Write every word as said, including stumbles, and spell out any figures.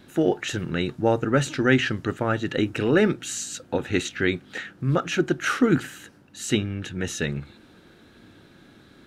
Fortunately, while the Restoration provided a glimpse of history, much of the truth seemed missing.